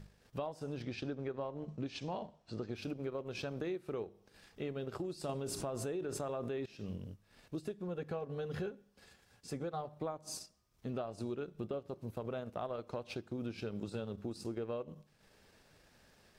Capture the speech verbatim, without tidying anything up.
weil sie nicht geschrieben geworden, Lishma, es ist doch geschrieben geworden, Shem Deifro. Im in Chusam ist Fazeres Aladation. Wo steht man mit der Korn Minche? Sie gewinnen auf Platz in der Asure, wo dort hat man verbrennt alle Kotsche Kudische, wo sie einen Puzzle geworden.